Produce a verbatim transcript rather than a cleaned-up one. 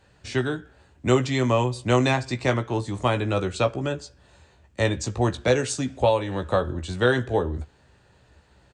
sugar, no G M Os, no nasty chemicals you'll find in other supplements, and it supports better sleep quality and recovery, which is very important.